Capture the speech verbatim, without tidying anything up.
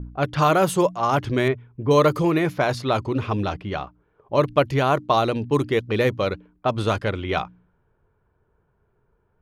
अठारह सौ आठ में गोरखों ने फैसलाकुन हमला किया और पटियार पालमपुर के किले पर कब्जा कर लिया।